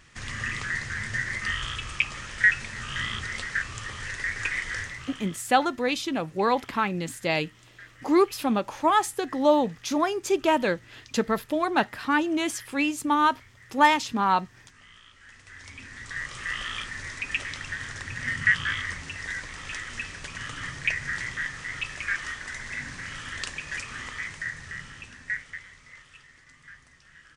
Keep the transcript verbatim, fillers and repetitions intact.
In celebration of World Kindness Day, groups from across the globe joined together to perform a kindness freeze mob, flash mob.